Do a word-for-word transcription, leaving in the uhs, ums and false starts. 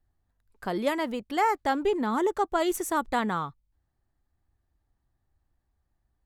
கல்யாண வீட்ல தம்பி நாலு கப் ஐஸ் சாப்பிட்டானா?